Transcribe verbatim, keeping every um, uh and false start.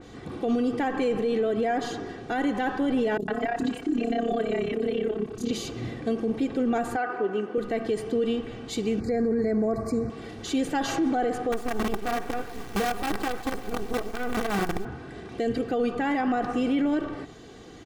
Comunitatea evreilor Iași are datoria de a cinsti memoria evreilor uciși în cumplitul masacru din Curtea Chesturii și din trenurile morții și își asumă responsabilitatea de a face acest lucru an de an, pentru că uitarea martirilor